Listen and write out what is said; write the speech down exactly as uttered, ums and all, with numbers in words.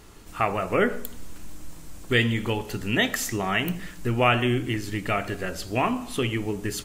However, when you go to the next line, the value is regarded as one, so you will display